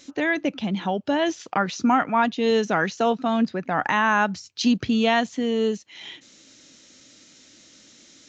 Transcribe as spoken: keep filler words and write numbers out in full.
there that can help us, our smartwatches, our cell phones with our apps, G P S's.